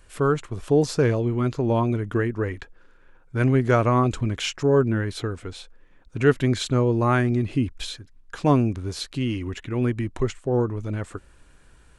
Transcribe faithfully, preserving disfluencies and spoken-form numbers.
First, with full sail, we went along at a great rate. Then we got on to an extraordinary surface, the drifting snow lying in heaps. It clung to the ski, which could only be pushed forward with an effort.